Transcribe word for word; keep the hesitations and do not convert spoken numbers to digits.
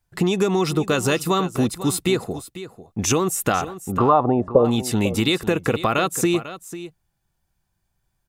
Книга может указать вам путь к успеху. Джон Старр, главный исполнительный директор корпорации